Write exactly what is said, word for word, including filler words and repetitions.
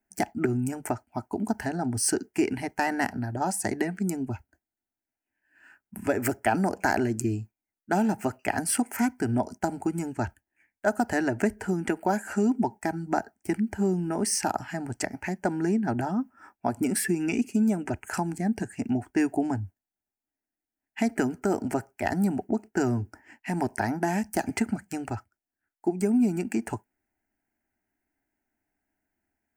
chặn đường nhân vật, hoặc cũng có thể là một sự kiện hay tai nạn nào đó xảy đến với nhân vật. Vậy vật cản nội tại là gì? Đó là vật cản xuất phát từ nội tâm của nhân vật. Đó có thể là vết thương trong quá khứ, một căn bệnh, chấn thương, nỗi sợ hay một trạng thái tâm lý nào đó, hoặc những suy nghĩ khiến nhân vật không dám thực hiện mục tiêu của mình. Hãy tưởng tượng vật cản như một bức tường hay một tảng đá chặn trước mặt nhân vật, cũng giống như những kỹ thuật